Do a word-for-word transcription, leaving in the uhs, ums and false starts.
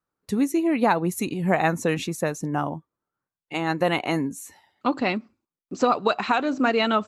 Do we see her? Yeah, we see her answer and she says no. And then it ends. Okay. So what, how does Mariano